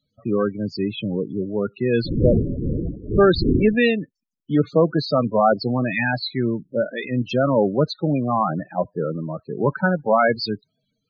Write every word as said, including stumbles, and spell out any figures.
the organization, what your work is. But first, given your focus on bribes, I want to ask you, uh, in general, what's going on out there in the market? What kind of bribes are